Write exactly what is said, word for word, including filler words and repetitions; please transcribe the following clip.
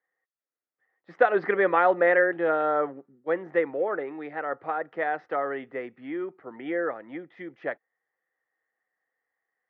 Just thought it was going to be a mild-mannered uh, Wednesday morning. We had our podcast already debut, premiere on YouTube. Check